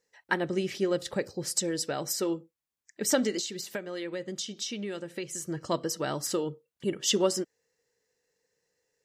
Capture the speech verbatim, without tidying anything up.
And I believe he lived quite close to her as well. So it was somebody that she was familiar with, and she she knew other faces in the club as well. So, you know, she wasn't